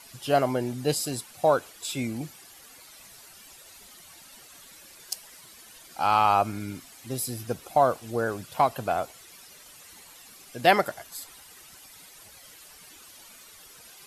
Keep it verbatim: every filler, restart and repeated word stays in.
gentlemen, this is part two. Um, this is the part where we talk about the Democrats.